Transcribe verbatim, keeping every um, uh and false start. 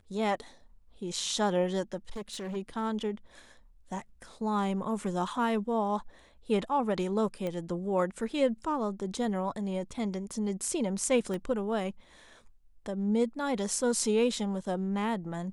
Yet he shuddered at the picture he conjured. That climb over the high wall. He had already located the ward, for he had followed the general and the attendants and had seen him safely put away. The midnight association with a madman.